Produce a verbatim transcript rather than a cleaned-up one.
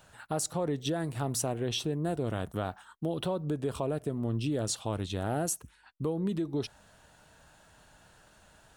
از کار جنگ هم سررشته ندارد و معتاد به دخالت منجی از خارج است، به امید گشت